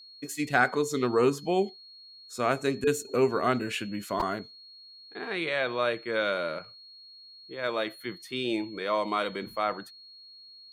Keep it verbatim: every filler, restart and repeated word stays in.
sixty tackles in the Rose Bowl. So I think this over-under should be fine. Eh, yeah, like uh, yeah, like fifteen. They all might have been five or ten.